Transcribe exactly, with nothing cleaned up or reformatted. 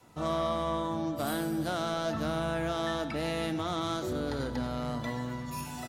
Om Bandagara Bema Sudha